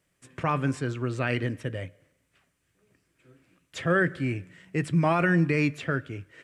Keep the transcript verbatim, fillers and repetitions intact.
provinces reside in today. Turkey. It's modern-day Turkey.